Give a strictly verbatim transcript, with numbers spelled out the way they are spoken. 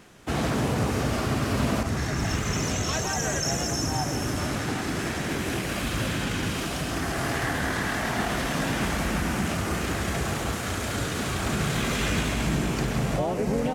Abi bu ne?